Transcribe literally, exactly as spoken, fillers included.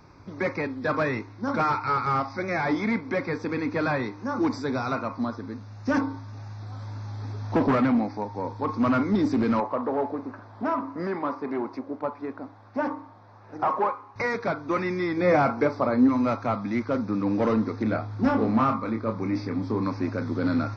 beke dabaye ka a fenge a yiri beke sebeni kelaye o tisega ala ka kuma sebeni ko Qur'an mo fo ko o tumana min sebena o ka dogo ko tika min ma sebe o ti ko papier kan ako e ka doni ni ne ya be fara nyonga ka bli ka dundongoro njokila o ma bali ka boli shemuso no fi ka dugana na